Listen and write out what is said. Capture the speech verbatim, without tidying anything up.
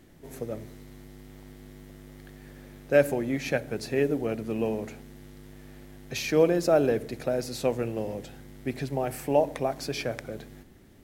for them. Therefore, you shepherds, hear the word of the Lord. As surely as I live, declares the sovereign Lord, because my flock lacks a shepherd,